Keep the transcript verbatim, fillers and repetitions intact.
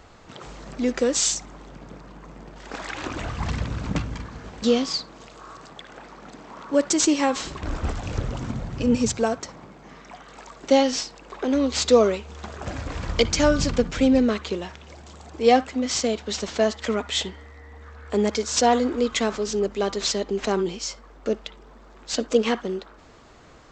Lucas? Yes? What does he have in his blood? There's an old story. It tells of the Prima Macula. The alchemists say it was the first corruption, and that it silently travels in the blood of certain families. But something happened.